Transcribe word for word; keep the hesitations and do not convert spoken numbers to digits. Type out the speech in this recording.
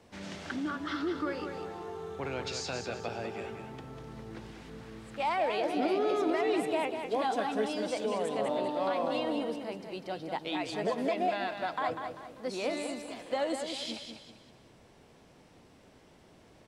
I'm not hungry. What did I just say about behaviour? Scary, isn't it? It's very scary. What no, a I Christmas knew that he was going to be. Oh. I knew he was going to be dodgy that character. The minute that I, I, the yes, shoes, those. Sh